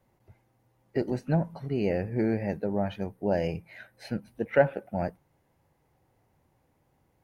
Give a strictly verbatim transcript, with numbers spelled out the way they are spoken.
It was not clear who had the right-of-way since the traffic light